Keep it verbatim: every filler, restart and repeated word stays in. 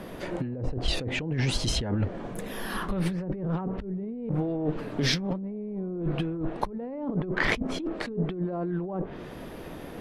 La satisfaction du justiciable. Vous avez rappelé vos journées de colère, de critique de la loi.